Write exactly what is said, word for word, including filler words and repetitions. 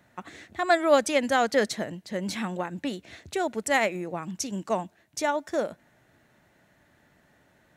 他们若建造这城，城墙完毕，就不再与王进贡交课。